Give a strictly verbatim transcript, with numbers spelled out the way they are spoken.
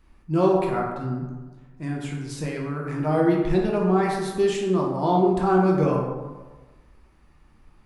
"No, Captain," answered the sailor, "and I repented of my suspicion a long time ago."